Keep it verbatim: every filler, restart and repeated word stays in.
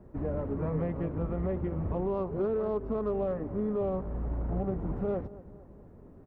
Does that make it, does it make it a little better on tunnel lights, you know, when it's a touch?